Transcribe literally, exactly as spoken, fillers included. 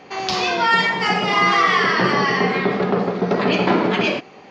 Adit, Adit.